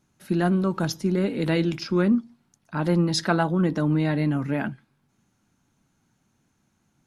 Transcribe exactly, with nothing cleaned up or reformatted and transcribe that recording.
Philando Castile erail zuen haren neska-lagun eta umearen aurrean.